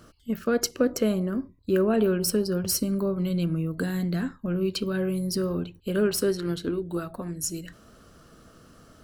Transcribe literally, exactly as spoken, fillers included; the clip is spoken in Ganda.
E Fort Portal eno yeewali olusozi olusinga obunene mu Uganda oluyitibwa Rwenzori era olusozi luno teluggwaako muzira.